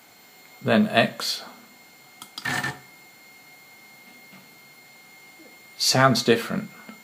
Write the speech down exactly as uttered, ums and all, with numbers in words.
then X. Sounds different.